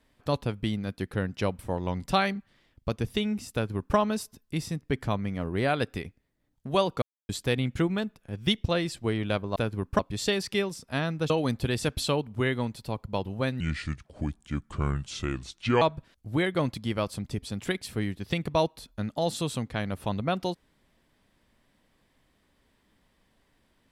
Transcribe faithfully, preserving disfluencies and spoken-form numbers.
not have been at your current job for a long time, but the things that were promised isn't becoming a reality. Welcome to Steady Improvement, the place where you level up that will prop your sales skills. And so in today's episode, we're going to talk about when you should quit your current sales job. We're going to give out some tips and tricks for you to think about, and also some kind of fundamentals.